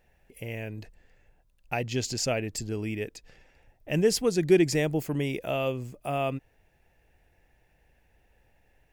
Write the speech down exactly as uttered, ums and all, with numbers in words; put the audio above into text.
and I just decided to delete it. And this was a good example for me of um,